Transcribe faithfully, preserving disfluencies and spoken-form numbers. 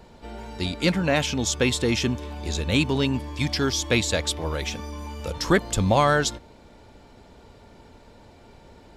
The International Space Station is enabling future space exploration. The trip to Mars